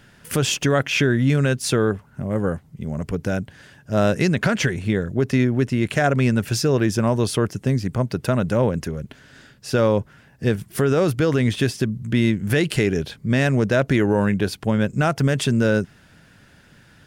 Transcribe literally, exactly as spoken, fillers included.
infrastructure units, or however you want to put that, uh, in the country here with the with the academy and the facilities and all those sorts of things. He pumped a ton of dough into it. So if for those buildings just to be vacated, man, would that be a roaring disappointment. Not to mention the